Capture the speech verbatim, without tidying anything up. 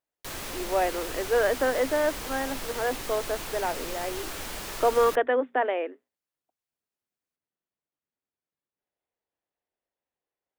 Y bueno, eso, eso, eso es una de las mejores cosas de la vida. Y como que te gusta leer.